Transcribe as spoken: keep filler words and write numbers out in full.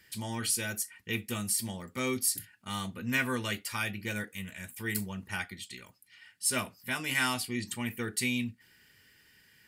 smaller sets. They've done smaller boats, um, but never like tied together in a three in one package deal. So Family House, released in twenty thirteen.